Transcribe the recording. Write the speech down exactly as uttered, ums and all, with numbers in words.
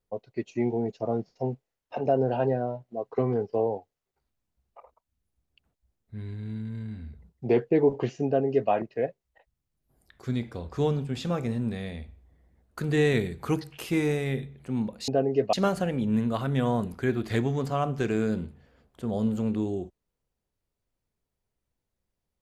어떻게 주인공이 저런 성, 판단을 하냐, 막 그러면서 음, 뇌 빼고 글 쓴다는 게 말이 돼? 그니까. 그거는 좀 심하긴 했네. 근데 그렇게 좀 시- 쓴다는 게 말, 심한 사람이 있는가 하면 그래도 대부분 사람들은 좀 어느 정도